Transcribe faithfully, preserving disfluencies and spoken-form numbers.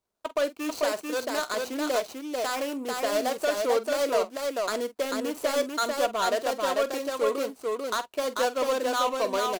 पैकी शास्त्रज्ञ आशिल्ले ताणी मिसायलाचो शोध लायलो आणि त्यांनी आमच्या भारताच्या वतीन सोडून सोडून आख्या जगभर नाव कमयलें।